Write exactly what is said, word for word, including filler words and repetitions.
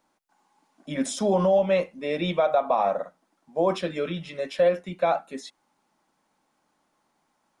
Il suo nome deriva da Bar, voce di origine celtica che significa